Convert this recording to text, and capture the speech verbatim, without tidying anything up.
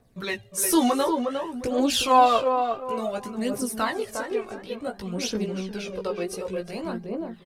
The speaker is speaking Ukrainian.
Блять, сумно, сумно, тому що, ну, от один з останніх, це прям обідно, тому що він мені дуже подобається як людина.